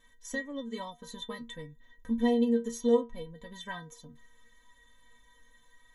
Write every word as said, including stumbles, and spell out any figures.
Several of the officers went to him, complaining of the slow payment of his ransom.